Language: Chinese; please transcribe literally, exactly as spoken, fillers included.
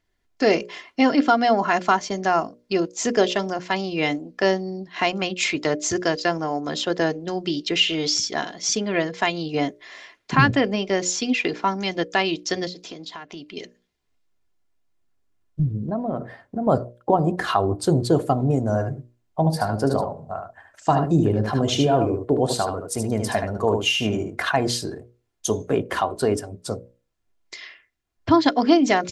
对，因为一方面我还发现到有资格证的翻译员跟还没取得资格证的，我们说的 newbie 就是呃新人翻译员，他嗯的那个薪水方面的待遇真的是天差地别。嗯，那么那么关于考证这方面呢，通常这种呃翻译员呢，他们需要有多少的经验才能够去开始准备考这一张证？通常我跟你讲，